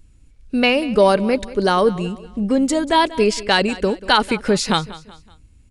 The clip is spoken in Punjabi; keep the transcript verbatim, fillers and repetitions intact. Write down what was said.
ਮੈਂ ਗੋਰਮੇਟ ਪੁਲਾਓ ਦੀ ਗੁੰਝਲਦਾਰ ਪੇਸ਼ਕਾਰੀ ਤੋਂ ਕਾਫ਼ੀ ਖੁਸ਼ ਹਾਂ।